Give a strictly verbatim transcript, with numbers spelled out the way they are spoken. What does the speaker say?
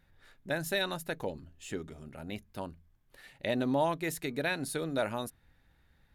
Den senaste kom tjugonitton. En magisk gräns under hans